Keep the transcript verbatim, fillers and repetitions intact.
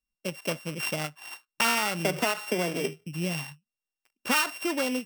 It's good for the show. Um, so props to Wendy. Yeah. Props to Wendy